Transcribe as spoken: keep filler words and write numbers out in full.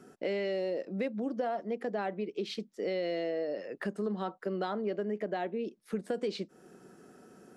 Ee, ve burada ne kadar bir eşit e, katılım hakkından ya da ne kadar bir fırsat eşit